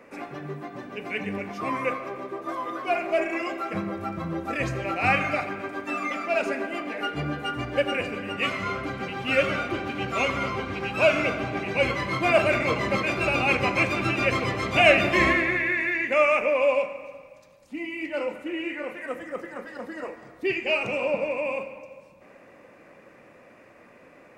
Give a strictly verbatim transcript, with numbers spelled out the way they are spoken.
E vedi fanciulle, quella parrucca, presto la barba, e quella sanguigna, e presto il biglietto, tutti mi chiedono, tutti mi vogliono, tutti mi vogliono, tutti mi vogliono, quella parrucca, presto la barba, presto il biglietto, ehi Figaro! Figaro, Figaro, Figaro, Figaro, Figaro, Figaro, Figaro, Figaro!